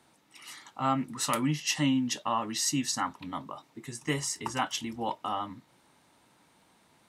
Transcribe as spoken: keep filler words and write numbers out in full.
Um, sorry, we need to change our receive sample number, because this is actually what um,